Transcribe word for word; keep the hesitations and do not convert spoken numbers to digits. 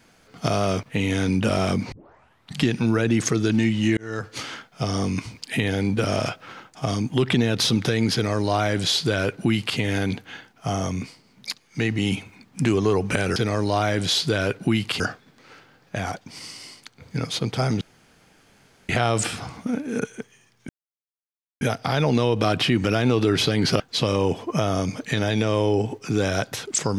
uh, and uh, getting ready for the new year, um, and uh, um, looking at some things in our lives that we can um, maybe do a little better in our lives that we care at. You know, sometimes we have, uh, I don't know about you, but I know there's things, so, um, and I know that for